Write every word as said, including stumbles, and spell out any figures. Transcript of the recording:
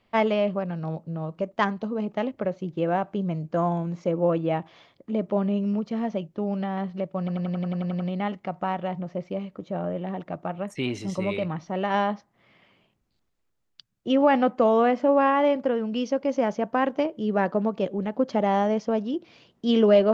vegetales, bueno, no, no que tantos vegetales, pero sí lleva pimentón, cebolla, le ponen muchas aceitunas, le ponen alcaparras, no sé si has escuchado de las alcaparras, Sí, sí, son como que sí. más saladas. Y bueno, todo eso va dentro de un guiso que se hace aparte y va como que una cucharada de eso allí y luego